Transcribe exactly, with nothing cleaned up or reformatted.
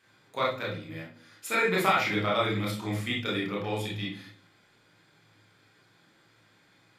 Quarta linea. Sarebbe facile parlare di una sconfitta dei propositi